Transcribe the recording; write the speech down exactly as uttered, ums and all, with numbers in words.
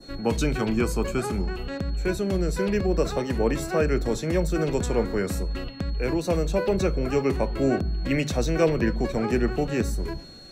멋진 경기였어 최승우. 최승우는 승리보다 자기 머리 스타일을 더 신경 쓰는 것처럼 보였어. 에로사는 첫 번째 공격을 받고 이미 자신감을 잃고 경기를 포기했어.